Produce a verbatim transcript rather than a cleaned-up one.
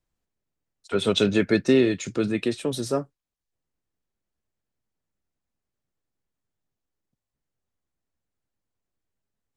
Tu vas sur ChatGPT et tu poses des questions, c'est ça?